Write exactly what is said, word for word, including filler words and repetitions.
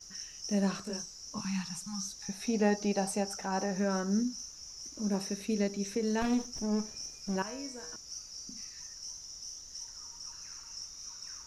Der dachte: „Oh ja, das muss für viele, die das jetzt gerade hören oder für viele, die vielleicht 'n leise